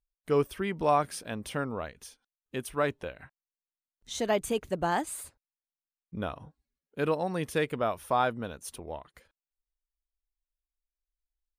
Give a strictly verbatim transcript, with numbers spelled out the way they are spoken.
Go three blocks and turn right. It's right there. Should I take the bus? No. It'll only take about five minutes to walk.